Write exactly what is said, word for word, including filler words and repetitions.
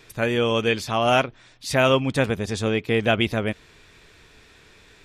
El estadio del Sabadell se ha dado muchas veces eso de que David Aben